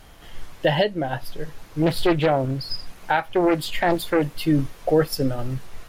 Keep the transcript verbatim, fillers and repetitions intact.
The headmaster, Mister Jones, afterwards transferred to Gorseinon.